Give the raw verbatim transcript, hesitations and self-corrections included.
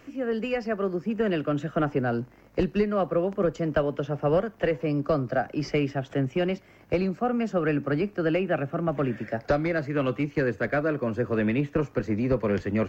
La noticia del día se ha producido en el Consejo Nacional. El Pleno aprobó por ochenta votos a favor, trece en contra y seis abstenciones el informe sobre el proyecto de ley de reforma política. También ha sido noticia destacada el Consejo de Ministros presidido por el señor